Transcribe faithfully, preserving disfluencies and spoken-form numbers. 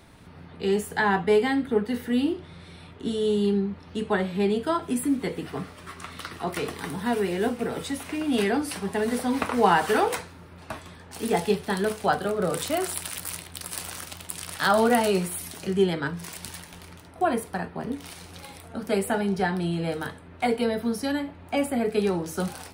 Es uh, vegan, cruelty free y hipoalergénico y sintético. Ok, vamos a ver los broches que vinieron. Supuestamente son cuatro. Y aquí están los cuatro broches. Ahora es el dilema. ¿Cuál es para cuál? Ustedes saben ya mi dilema. El que me funcione, ese es el que yo uso.